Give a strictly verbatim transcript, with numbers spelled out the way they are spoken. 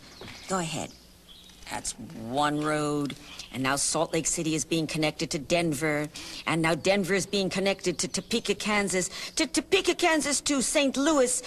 Go ahead. That's one road, and now Salt Lake City is being connected to Denver, and now Denver is being connected to Topeka, Kansas, to Topeka, Kansas to Saint Louis,